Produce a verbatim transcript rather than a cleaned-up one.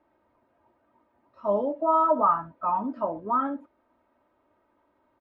土瓜灣港島灣